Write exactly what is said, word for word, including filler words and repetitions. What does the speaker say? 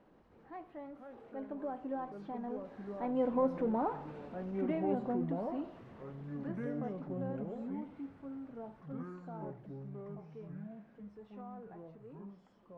Hi friends, welcome to Akhilu Arts channel. I am your host Uma. Today we are going to see this particular beautiful ruffle skirt. Okay, it's a shawl actually.